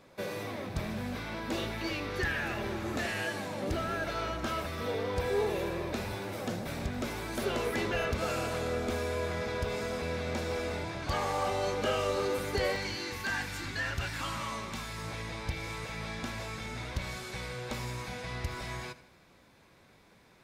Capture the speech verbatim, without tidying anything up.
Looking down and blood on the floor. So remember all those days that you never called.